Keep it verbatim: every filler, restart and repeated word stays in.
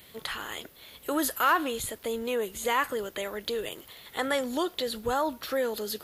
time. It was obvious that they knew exactly what they were doing, and they looked as well drilled as